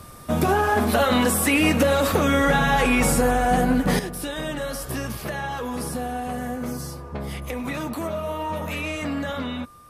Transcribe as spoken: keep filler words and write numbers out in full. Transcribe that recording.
Fathom to see the horizon, turn us to thousands, and we'll grow in numbers.